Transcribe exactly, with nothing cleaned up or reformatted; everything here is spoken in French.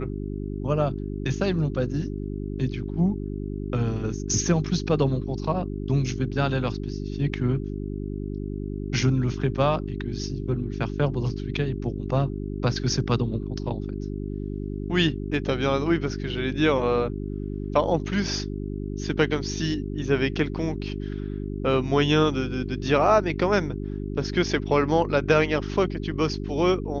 Voilà. Et ça, ils me l'ont pas dit. Et du coup, euh, c'est en plus pas dans mon contrat, donc je vais bien aller leur spécifier que je ne le ferai pas et que s'ils veulent me le faire faire, bon, dans tous les cas, ils pourront pas parce que c'est pas dans mon contrat en fait. Oui, et t'as bien raison, oui, parce que j'allais dire, euh... enfin, en plus, c'est pas comme si ils avaient quelconque euh, moyen de, de, de dire ah, mais quand même, parce que c'est probablement la dernière fois que tu bosses pour eux en